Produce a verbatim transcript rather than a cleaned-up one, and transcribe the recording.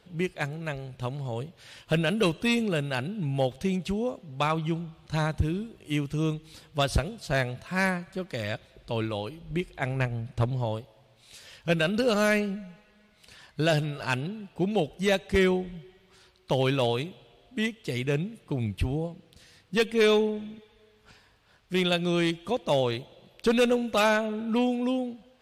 biết ăn năn thống hối. Hình ảnh đầu tiên là hình ảnh một Thiên Chúa bao dung, tha thứ, yêu thương và sẵn sàng tha cho kẻ tội lỗi biết ăn năn thống hối. Hình ảnh thứ hai là hình ảnh của một Gia-kêu tội lỗi biết chạy đến cùng Chúa. Gia-kêu vì là người có tội cho nên ông ta luôn luôn